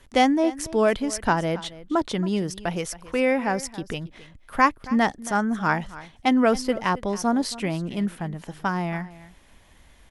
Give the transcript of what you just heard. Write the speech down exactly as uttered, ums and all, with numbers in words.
Then they explored his cottage, much amused by his queer housekeeping, cracked nuts on the hearth, and roasted apples on a string in front of the fire.